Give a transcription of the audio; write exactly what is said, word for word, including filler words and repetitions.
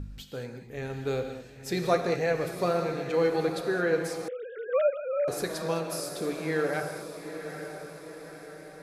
thing, and uh, it seems like they have a fun and enjoyable experience six months to a year after